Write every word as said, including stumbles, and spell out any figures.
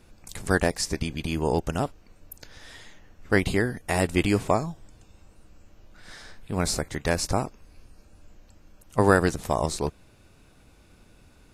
ConvertX to D V D will open up. Right here, add video file. You want to select your desktop or wherever the file is located.